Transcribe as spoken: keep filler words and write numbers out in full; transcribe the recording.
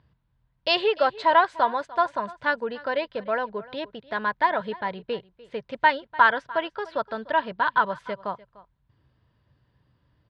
ଏହି ଗଛର ସମସ୍ତ ସଂସ୍ଥାଗୁଡ଼ିକରେ କେବଳ ଗୋଟିଏ ପିତାମାତା ରହିପାରିବେ, ସେଥିପାଇଁ ପାରସ୍ପରିକ ସ୍ୱତନ୍ତ୍ର ହେବା ଆବଶ୍ୟକ ।